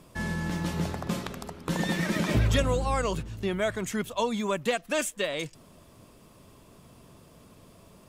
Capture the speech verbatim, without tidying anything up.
General Arnold, the American troops owe you a debt this day.